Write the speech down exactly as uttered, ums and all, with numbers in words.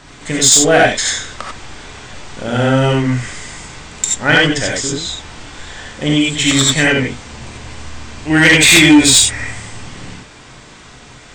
you can select um, I'm in Texas, and you can choose Academy. We're going to choose